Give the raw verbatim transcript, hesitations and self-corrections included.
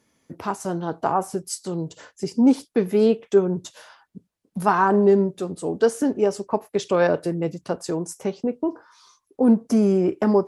Vipassana da sitzt und sich nicht bewegt und wahrnimmt und so. Das sind eher so kopfgesteuerte Meditationstechniken. Und die